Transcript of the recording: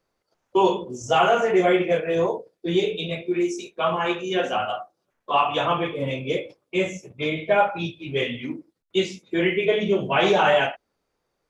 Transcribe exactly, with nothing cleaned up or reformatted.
तो ज्यादा से डिवाइड कर रहे हो तो ये इनएक्यूरेसी कम आएगी या ज्यादा, तो आप यहाँ पे कहेंगे इस डेल्टा पी की वैल्यू इस थ्योरेटिकली जो y आया